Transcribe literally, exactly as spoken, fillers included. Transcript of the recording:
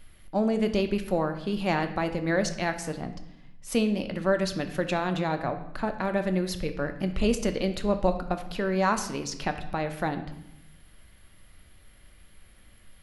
Only the day before, he had, by the merest accident, seen the advertisement for John Jago cut out of a newspaper and pasted into a book of curiosities kept by a friend.